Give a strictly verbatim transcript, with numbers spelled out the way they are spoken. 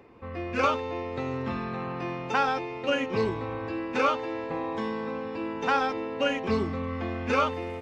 Duck. Happy blue. Duck. Happy blue. Duck.